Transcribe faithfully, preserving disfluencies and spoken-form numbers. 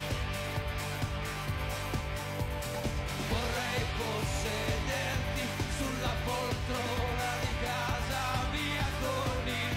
Vorrei possederti sulla poltrona di casa mia con il